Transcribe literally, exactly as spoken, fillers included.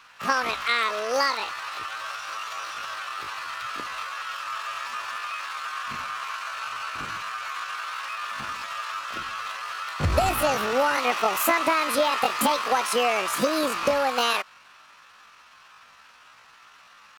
Opponent, I love it. This is wonderful. Sometimes you have to take what's yours. He's doing that.